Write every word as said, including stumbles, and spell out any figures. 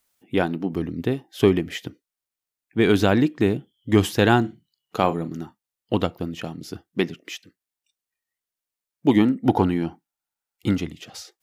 yani bu bölümde söylemiştim. Ve özellikle gösteren kavramına odaklanacağımızı belirtmiştim. Bugün bu konuyu inceleyeceğiz.